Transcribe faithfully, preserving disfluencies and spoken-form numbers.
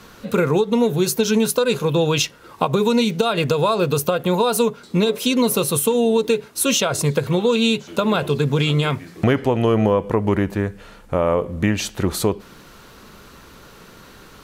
Природному виснаженню старих родовищ. Аби вони й далі давали достатньо газу, необхідно застосовувати сучасні технології та методи буріння. Ми плануємо пробурити більш трьохсот